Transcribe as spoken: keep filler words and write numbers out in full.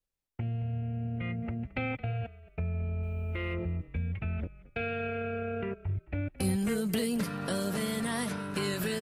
In the blink of an eye, every